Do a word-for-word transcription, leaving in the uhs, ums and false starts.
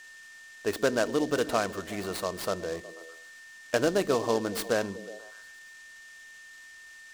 They spend that little bit of time for Jesus on Sunday, and then they go home and spend